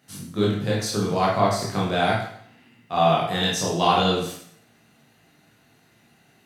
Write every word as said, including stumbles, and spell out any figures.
good picks for the Blackhawks to come back. Uh, and it's a lot of